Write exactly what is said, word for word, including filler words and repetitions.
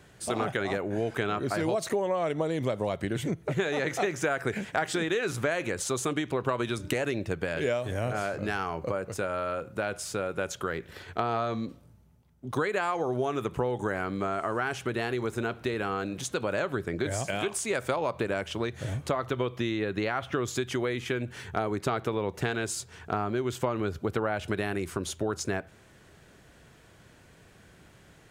They're not going to get woken up. Say, what's going on? My name's not Roy Peterson. yeah, yeah, exactly. Actually, it is Vegas, so some people are probably just getting to bed yeah. yes. uh, now. But uh, that's uh, that's great. Um, Great hour one of the program. Uh, Arash Madani with an update on just about everything. Good, yeah. good C F L update actually. Yeah. Talked about the uh, the Astros situation. Uh, we talked a little tennis. Um, it was fun with with Arash Madani from Sportsnet.